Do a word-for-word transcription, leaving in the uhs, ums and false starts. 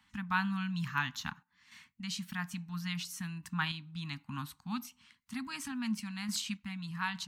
Prebanul Mihalcea. Deși frații Buzești sunt mai bine cunoscuți, trebuie să-l menționez și pe Mihalcea